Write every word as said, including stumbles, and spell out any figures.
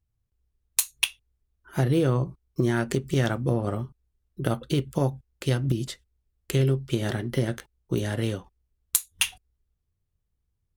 Aryo nyaka ki pyeraboro dok ipok ki abic kelo pyeradek wi aryo.